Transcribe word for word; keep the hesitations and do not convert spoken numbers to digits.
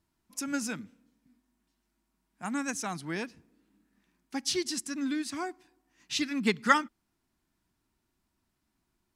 Optimism. I know that sounds weird, but she just didn't lose hope. She didn't get grumpy.